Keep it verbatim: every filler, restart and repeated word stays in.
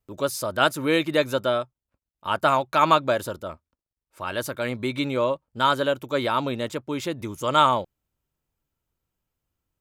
तुका सदांच वेळ कित्याक जाता? आतां हांव कामाक भायर सरतां! फाल्यां सकाळीं बेगीन यो नाजाल्यार तुका ह्या म्हयन्याचे पयशे दिवचों ना हांव.